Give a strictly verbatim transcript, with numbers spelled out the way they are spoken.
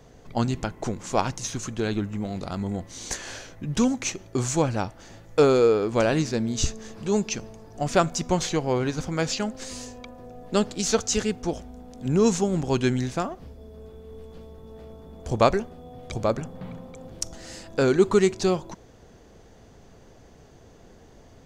On n'est pas con, faut arrêter de se foutre de la gueule du monde à un moment. Donc voilà, euh, voilà les amis. Donc on fait un petit point sur euh, les informations. Donc il sortirait pour novembre deux mille vingt. Probable, probable. Euh, le collector